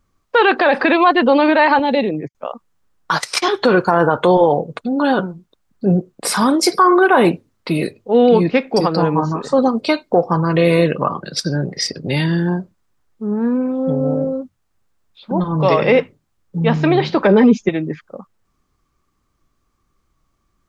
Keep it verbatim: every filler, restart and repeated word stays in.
トルから車でどのぐらい離れるんですか？あ、シアトルからだと、どんぐらい、うん、さんじかんぐらいって言ってたかな。おー、結構離れますね。そう、だから結構離れるはするんですよね。うーん。そっか、え、うん、休みの日とか何してるんですか？